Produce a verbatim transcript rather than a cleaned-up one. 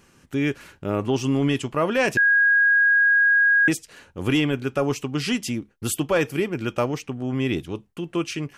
Ты должен уметь управлять. Есть время для того, чтобы жить, и наступает время для того, чтобы умереть. Вот тут очень